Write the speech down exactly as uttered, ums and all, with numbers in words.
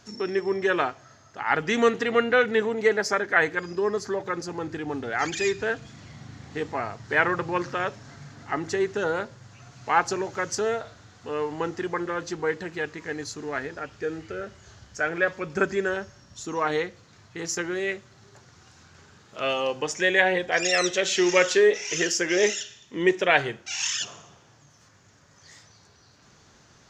निघून गेला तर अर्धी मंत्रिमंडळ निघून गेल्यासारखं आहे, कारण दोनच लोकांचं मंत्रिमंडळ आहे. आमच्या इथं हे पहा पॅरोड बोलतात, आमच्या इथं पाच लोकांचं मंत्रिमंडळाची बैठक या ठिकाणी सुरू आहे, अत्यंत चांगल्या पद्धतीनं सुरू आहे. हे सगळे बसलेले आहेत आणि आमच्या शिवबाचे हे सगळे मित्र आहेत.